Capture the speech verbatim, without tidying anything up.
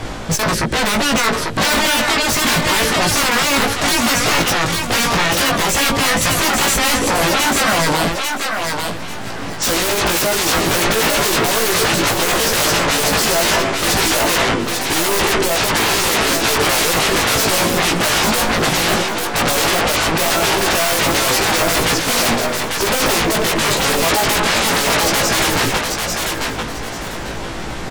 Se nos supera vida, podría conocer a tres posibles, tres despachos, cuatro, cinco, siete, sesenta y seis, noventa y nueve. Señor empresario, el empleo de los valores y los valores de la seguridad social es vital. Y no es que haya que hacer el empleo de la educación y para la economía, para la calidad de la educación de la educación. Se trata de un